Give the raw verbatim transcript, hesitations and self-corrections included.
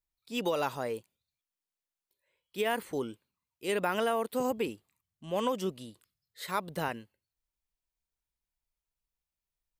কি বলা হয়? কেয়ারফুল এর বাংলা অর্থ হবে মনোযোগী, সাবধান।